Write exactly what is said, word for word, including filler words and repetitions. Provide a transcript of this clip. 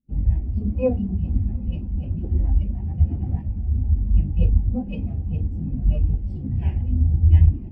กินเปรี้ยวกินเผ็ดเผ็ดเผ็ดนี่คือเป็นอะไรอะไรอย่างเผ็ดพวกเผ็ดอย่างเผ็ดสมุนไพรเผ็ดขิงข่าอะไรอย่างนี้นะ